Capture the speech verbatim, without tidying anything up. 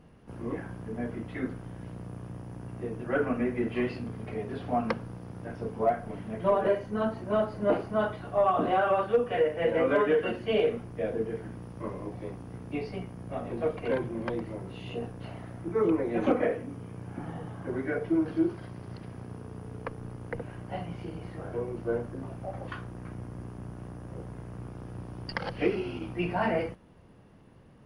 Yeah, there might be two. The, the red one may be adjacent. Okay, this one, that's a black one. Next no, that's not, not, not, not. Oh, yeah, I was looking at it. They no, they're different. The same. Yeah, they're different. Oh, okay. You see? No, it's okay. Shit. It doesn't make sense. It's okay. Have we got two and two? Let me see this one. One's backwards. Hey, we got it.